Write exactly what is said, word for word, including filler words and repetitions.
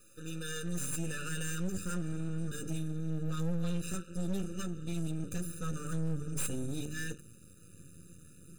لما نزل على محمد وهو الحق من ربهم كفر عنهم سيئات